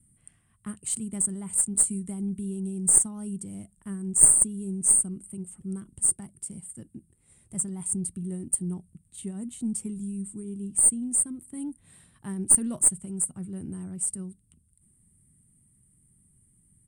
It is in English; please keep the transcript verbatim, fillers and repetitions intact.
actually there's a lesson to then being inside it and seeing something from that perspective, that there's a lesson to be learnt to not judge until you've really seen something. Um, so lots of things that I've learnt there I still